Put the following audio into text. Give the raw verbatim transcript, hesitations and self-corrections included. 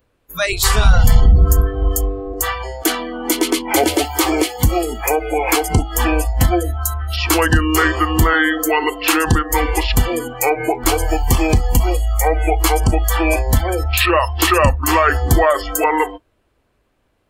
Swinging lane to lane while I'm jamming on my screw. I'ma, I'ma come through. I'ma, I'ma come through. Chop, chop like watch while I'm